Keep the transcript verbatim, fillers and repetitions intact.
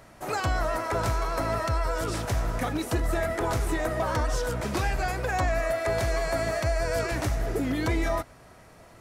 Znaš, kad mi srce pocijepaš, gledaj me.